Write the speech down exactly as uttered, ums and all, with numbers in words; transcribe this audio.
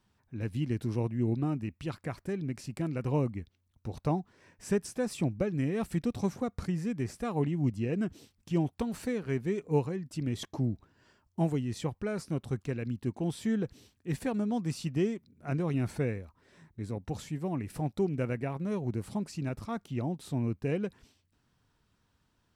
La ville est aujourd'hui aux mains des pires cartels mexicains de la drogue. Pourtant, cette station balnéaire fut autrefois prisée des stars hollywoodiennes qui ont tant fait rêver Aurel Timescu. Envoyé sur place, notre calamiteux consul est fermement décidé à ne rien faire. Mais en poursuivant les fantômes d'Ava Gardner ou de Frank Sinatra qui hantent son hôtel,